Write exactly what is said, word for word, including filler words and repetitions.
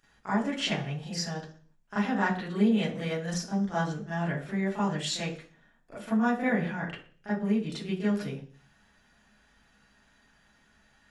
"Arthur Channing," he said, "I have acted leniently in this unpleasant matter for your father's sake, but from my very heart I believe you to be guilty."